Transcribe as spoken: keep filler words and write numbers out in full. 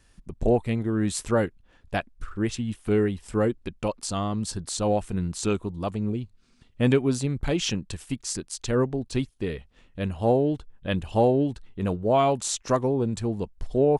The poor kangaroo's throat, that pretty furry throat that Dot's arms had so often encircled lovingly, and it was impatient to fix its terrible teeth there, and hold and hold in a wild struggle until the poor